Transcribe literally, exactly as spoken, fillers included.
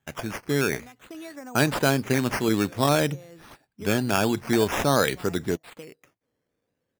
That's his theory. Einstein famously replied, "Then I would feel sorry for the good."